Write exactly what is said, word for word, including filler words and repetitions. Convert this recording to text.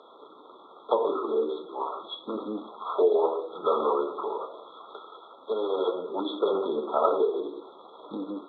public relations plans mm-hmm. for the Marine Corps. And we spent the entire day mm-hmm.